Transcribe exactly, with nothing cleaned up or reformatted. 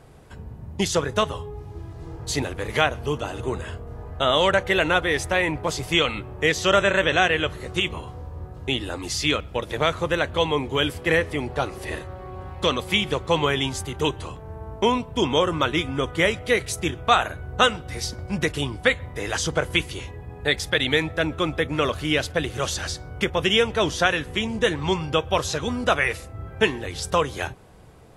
Y sobre todo, sin albergar duda alguna, ahora que la nave está en posición, es hora de revelar el objetivo y la misión. Por debajo de la Commonwealth crece un cáncer, conocido como el Instituto. Un tumor maligno que hay que extirpar antes de que infecte la superficie. Experimentan con tecnologías peligrosas que podrían causar el fin del mundo por segunda vez en la historia.